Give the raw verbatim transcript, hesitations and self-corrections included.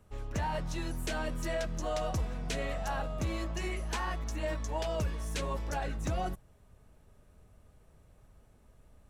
Прячется тепло, где обиды, а где боль, все пройдет.